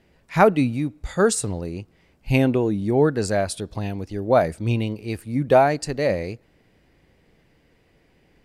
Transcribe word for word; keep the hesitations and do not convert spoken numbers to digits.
How do you personally handle your disaster plan with your wife? Meaning, if you die today,